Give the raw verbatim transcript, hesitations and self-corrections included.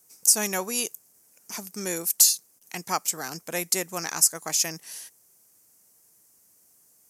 So I know we have moved and popped around, but I did want to ask a question.